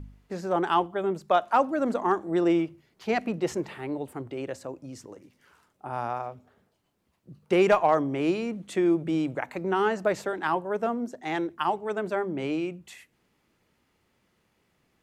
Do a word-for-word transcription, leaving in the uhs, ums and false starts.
This is on algorithms, but algorithms aren't really, can't be disentangled from data so easily. Uh, data are made to be recognized by certain algorithms, and algorithms are made